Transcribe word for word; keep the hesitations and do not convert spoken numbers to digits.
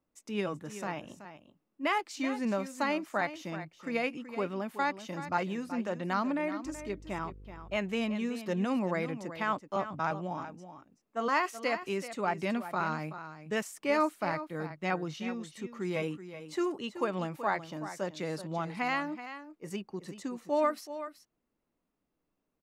still the same. Next, using those same fractions, create equivalent fractions by using the denominator to skip count and then use the numerator to count up by ones. The last step is to identify the scale factor that was used to create two equivalent fractions, such as one half is equal to two fourths,